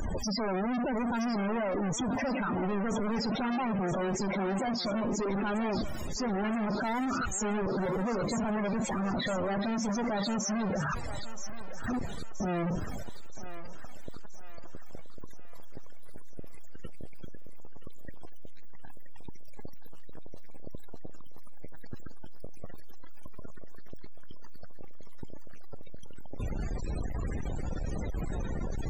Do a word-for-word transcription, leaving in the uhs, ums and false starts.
就是我们在这方面没有以前特长的，比如说不会是专卖什么东西，可能在审美这一方面是没有那么高嘛，所以我不会有这方面的一个想法，说我要珍惜这个，珍惜那个。嗯。